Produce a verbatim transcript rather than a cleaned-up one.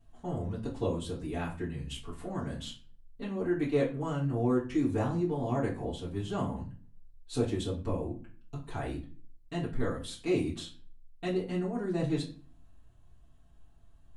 home at the close of the afternoon's performance in order to get one or two valuable articles of his own, such as a boat, a kite, and a pair of skates, and in order that his